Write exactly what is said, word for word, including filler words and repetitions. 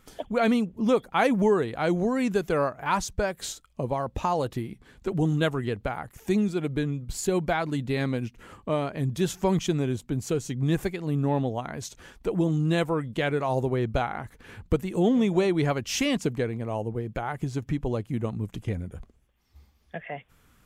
I mean, look, I worry. I worry that there are aspects of our polity that we'll never get back, things that have been so badly damaged uh, and dysfunction that has been so significantly normalized that we'll never get it all the way back. But the only way we have a chance of getting it all the way back is if people like you don't move to Canada. Okay.